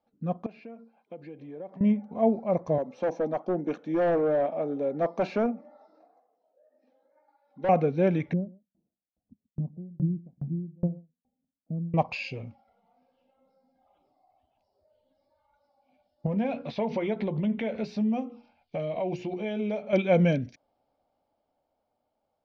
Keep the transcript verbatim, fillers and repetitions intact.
نقش أبجدي رقمي أو أرقام. سوف نقوم باختيار النقشة. بعد ذلك نقوم بتحديد النقش. هنا سوف يطلب منك اسم أو سؤال الأمان.